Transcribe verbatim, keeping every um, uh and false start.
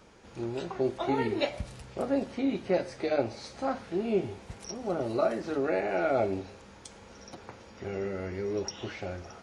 Nothing kitty. Nothing kitty cat's got stuff in. I want to lies around. You're, you're a little pushover.